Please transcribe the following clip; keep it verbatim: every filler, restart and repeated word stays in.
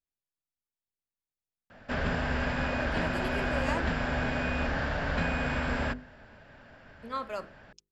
No, pero